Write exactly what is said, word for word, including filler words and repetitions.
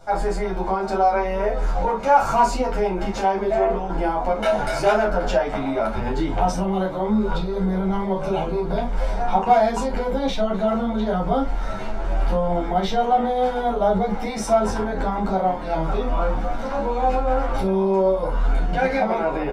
अरसे से ये दुकान चला रहे हैं और क्या खासियत है इनकी चाय में जो लोग यहाँ पर ज्यादातर चाय के लिए आते हैं? जी अस्सलाम वालेकुम जी, मेरा नाम अब्दुल हबीब है। हब्बा ऐसे कहते हैं शॉर्ट गार्ड में मुझे हब्बा। तो माशाल्लाह मैं लगभग तीस साल से मैं काम कर रहा हूँ यहाँ पे। तो क्या क्या बनाते हैं?